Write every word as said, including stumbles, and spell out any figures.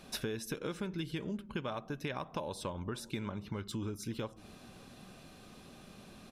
Feste, öffentliche und private Theaterensembles gehen manchmal zusätzlich auf